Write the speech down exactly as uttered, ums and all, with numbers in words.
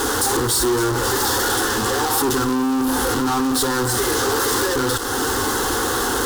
Garcia, Fujami, Namchev,